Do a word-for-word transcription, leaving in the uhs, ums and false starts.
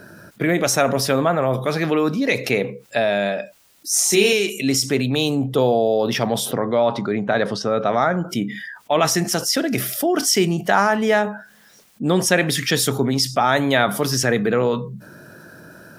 Prima di passare alla prossima domanda, una cosa che volevo dire è che eh, se l'esperimento, diciamo, ostrogotico in Italia fosse andato avanti, ho la sensazione che forse in Italia non sarebbe successo come in Spagna, forse sarebbero